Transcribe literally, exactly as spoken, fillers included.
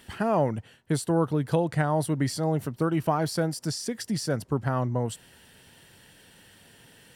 pound. Historically, cull cows would be selling from thirty-five cents to sixty cents per pound most.